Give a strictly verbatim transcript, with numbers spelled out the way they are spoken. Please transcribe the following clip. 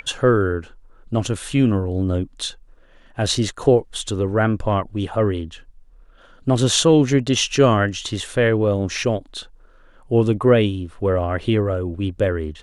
was heard, not a funeral note. As his corpse to the rampart we hurried. Not a soldier discharged his farewell shot, or the grave where our hero we buried.